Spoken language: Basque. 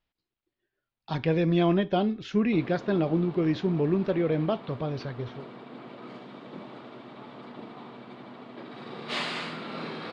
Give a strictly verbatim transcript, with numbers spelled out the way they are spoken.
Akademia honetan zuri ikasten lagunduko dizun boluntarioren bat topa dezakezu.